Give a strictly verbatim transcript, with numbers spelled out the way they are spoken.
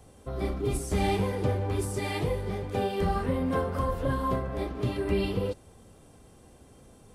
Let me sail, let me sail, let the Orinoco flow, let me reach.